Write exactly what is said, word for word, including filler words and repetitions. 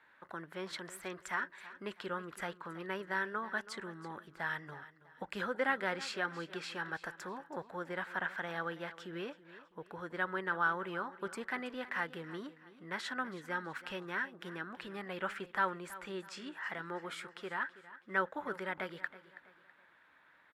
Convention Center nĩ kilomita ikũmi na ithano gaturumo ithano. Ukihũthĩra ngari cia mũingĩ cia matatũ, ũkũhũthĩra barabara ya Waiyaki, ũkũhũthĩra mwena wa ũrĩo, ũtuĩkanĩrie Kangemi, National Museum of Kenya nginya mũkinye Nairobi Town Stage harĩa mũgũcukĩra na ũkũhũthĩra ndagĩka